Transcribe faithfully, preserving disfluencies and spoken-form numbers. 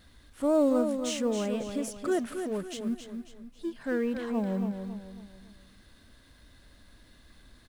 Full of joy at his good fortune, he hurried home.